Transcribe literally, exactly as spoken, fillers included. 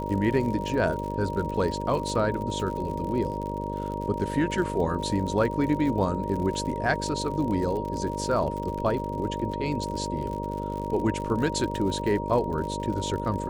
meaning the jet has been placed outside of the circle of the wheel. But the future form seems likely to be one in which the axis of the wheel is itself the pipe which contains the steam, but which permits it to escape outwards to the circumference.